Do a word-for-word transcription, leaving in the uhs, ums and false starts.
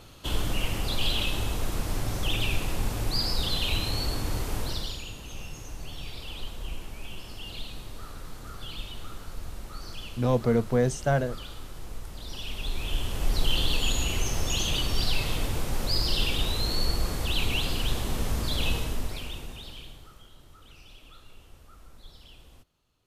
No, pero puede estar...